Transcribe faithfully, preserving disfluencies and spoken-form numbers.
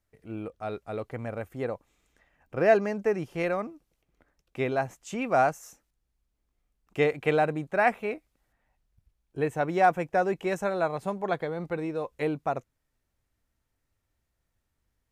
a, a lo que me refiero. Realmente dijeron que las Chivas, que, que el arbitraje les había afectado y que esa era la razón por la que habían perdido el partido.